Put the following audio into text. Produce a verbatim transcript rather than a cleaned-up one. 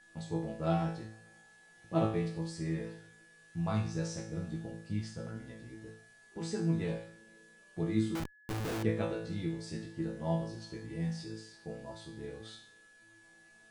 com sua bondade. Parabéns por ser mais essa grande conquista na minha vida. Por ser mulher. Por isso, que a cada dia você adquira novas experiências com o nosso Deus.